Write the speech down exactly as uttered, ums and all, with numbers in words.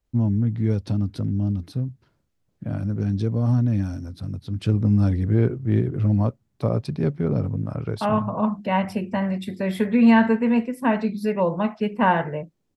Tamam mı? Güya tanıtım, manıtım. Yani bence bahane yani tanıtım. Çılgınlar gibi bir Roma tatili yapıyorlar bunlar Oh resmen. oh, gerçekten de çok güzel. Şu dünyada demek ki sadece güzel olmak yeterli.